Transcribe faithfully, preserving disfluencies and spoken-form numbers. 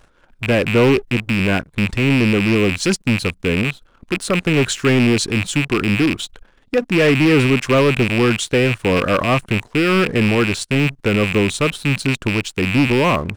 that though it be not contained in the real existence of things, but something extraneous and superinduced, yet the ideas which relative words stand for are often clearer and more distinct than of those substances to which they do belong,